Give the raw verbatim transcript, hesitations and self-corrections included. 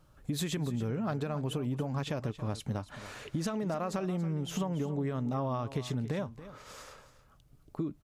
있으신 분들 안전한 곳으로 이동하셔야 될 것 같습니다. 이상민 나라살림 수석연구위원 나와 계시는데요. 그